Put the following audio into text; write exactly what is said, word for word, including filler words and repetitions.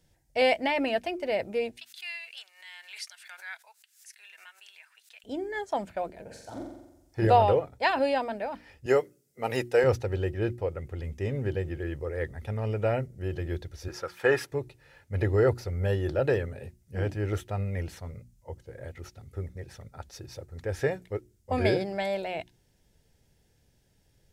Eh, nej, men jag tänkte det. Vi fick ju in en lyssnarfråga och skulle man vilja skicka in en sån fråga, Rustan? Hur gör Var, man då? Ja, hur gör man då? Jo, man hittar ju oss där vi lägger ut podden på LinkedIn. Vi lägger det i våra egna kanaler där. Vi lägger ut det på Sisas Facebook. Men det går ju också att mejla dig och mig. Jag heter ju Rustan Nilsson och det är rustan punkt nilsson at sisa punkt se. Och, och, och min mejl är